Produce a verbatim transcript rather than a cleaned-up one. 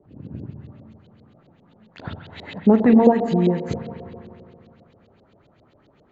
Ну ты молодец.